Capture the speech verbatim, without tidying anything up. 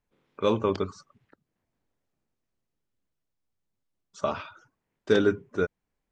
غلطة وتخسر. صح. تالت